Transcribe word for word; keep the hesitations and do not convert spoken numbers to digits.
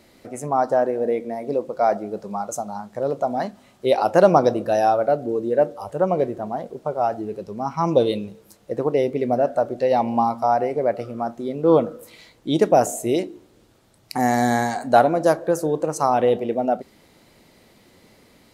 කිසිම ආචාර්යවරයෙක් නැහැ කියලා උපකාජීවකතුමාට සඳහන් කරලා තමයි ඒ අතරමඟදී ගයාවටත් බෝධියටත් අතරමඟදී තමයි උපකාජීවකතුමා හම්බ වෙන්නේ. එතකොට ඒ පිළිබඳත් අපිට යම් ආකාරයක වැටහීමක් තියෙන්න ඕන. ඊට පස්සේ ධර්මචක්‍ර සූත්‍ර සාරය පිළිබඳ අපි